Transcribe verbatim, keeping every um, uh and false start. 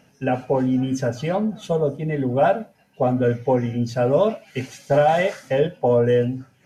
La polinización solo tiene lugar cuando el polinizador extrae el polen.